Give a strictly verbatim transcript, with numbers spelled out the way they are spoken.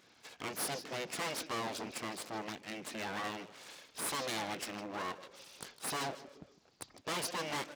and simply transpose and transform it into your own semi-original work. So, based on that